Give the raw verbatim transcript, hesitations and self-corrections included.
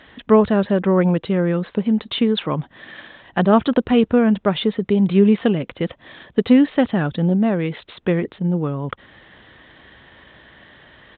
brought out her drawing materials for him to choose from, and after the paper and brushes had been duly selected, the two set out in the merriest spirits in the world.